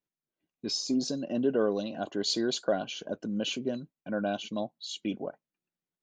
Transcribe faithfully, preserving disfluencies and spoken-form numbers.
His season ended early after a serious crash at the Michigan International Speedway.